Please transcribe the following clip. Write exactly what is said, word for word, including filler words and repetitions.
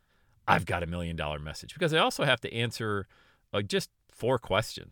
I've got a million dollar message, because I also have to answer like just four questions.